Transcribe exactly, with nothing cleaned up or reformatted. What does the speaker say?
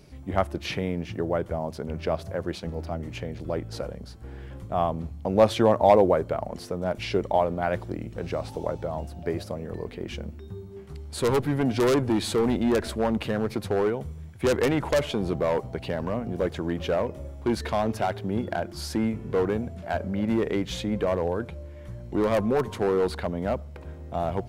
You have to change your white balance and adjust every single time you change light settings. Um, unless you're on auto white balance, then that should automatically adjust the white balance based on your location. So I hope you've enjoyed the Sony E X one camera tutorial. If you have any questions about the camera and you'd like to reach out, please contact me at c bowden at media h c dot org. We will have more tutorials coming up. I uh, hope